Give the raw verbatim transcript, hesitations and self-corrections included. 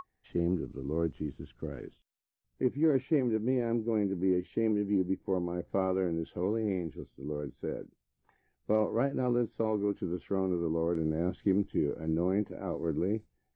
ashamed of the Lord Jesus Christ. If you're ashamed of me, I'm going to be ashamed of you before my Father and his holy angels, the Lord said. Well, right now let's all go to the throne of the Lord and ask him to anoint outwardly